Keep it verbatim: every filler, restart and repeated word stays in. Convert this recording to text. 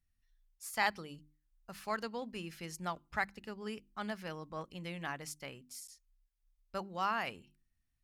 Sadly, affordable beef is now practically unavailable in the United States. But why?